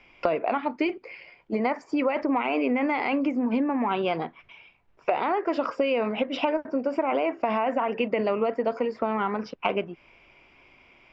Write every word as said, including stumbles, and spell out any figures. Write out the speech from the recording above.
طيب انا حطيت لنفسي وقت معين ان انا انجز مهمة معينة، فانا كشخصية ما بحبش حاجة تنتصر عليا، فهزعل جدا لو الوقت ده خلص وانا ما عملتش الحاجة دي.